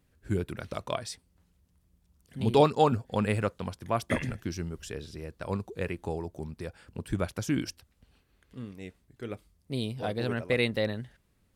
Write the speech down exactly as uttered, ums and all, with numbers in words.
hyötynä takaisin. Niin. Mutta on, on, on ehdottomasti vastauksena kysymykseen siihen, että on eri koulukuntia, mutta hyvästä syystä. Mm, niin, kyllä. Niin, Voi aika semmoinen perinteinen,